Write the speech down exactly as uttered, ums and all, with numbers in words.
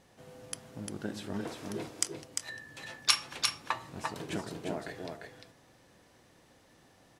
Oh, that's right, that's right. That's like chocolate block. block.